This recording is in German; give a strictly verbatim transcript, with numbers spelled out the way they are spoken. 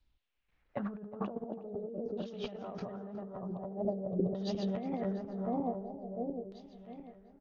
Er wurde tot sicher auf eine